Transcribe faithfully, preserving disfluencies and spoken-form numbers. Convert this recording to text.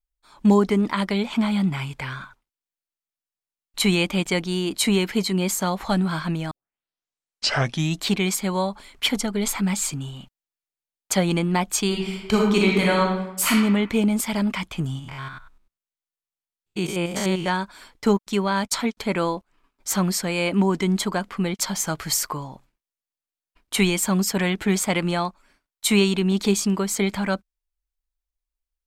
모든 악을 행하였나이다. 주의 대적이 주의 회중에서 헌화하며 자기 길을 세워 표적을 삼았으니 저희는 마치 도끼를 들어 산림을 베는 사람 같으니라. 이제 저희가 도끼와 철퇴로 성소의 모든 조각품을 쳐서 부수고 주의 성소를 불사르며 주의 이름이 계신 곳을 더럽